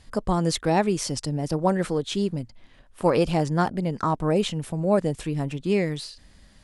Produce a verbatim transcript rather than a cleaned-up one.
look upon this gravity system as a wonderful achievement, for it has not been in operation for more than three hundred years.